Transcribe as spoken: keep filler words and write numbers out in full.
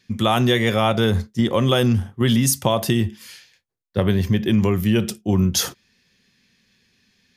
planen ja gerade die Online-Release-Party. Da bin ich mit involviert und